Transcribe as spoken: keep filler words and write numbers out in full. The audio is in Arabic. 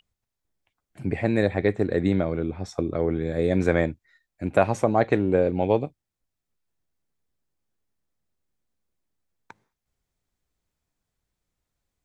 بيحن للحاجات القديمة او للي حصل او لايام زمان. انت حصل معاك ال- الموضوع ده؟